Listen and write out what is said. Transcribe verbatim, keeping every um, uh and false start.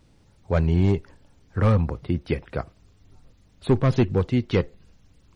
วันนี้เริ่มบทที่เจ็ดกับสุภาษิตบทที่เจ็ด